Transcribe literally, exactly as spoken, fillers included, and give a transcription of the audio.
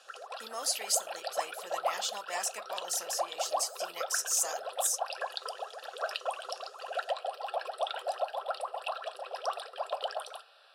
He most recently played for the National Basketball Association's Phoenix Suns.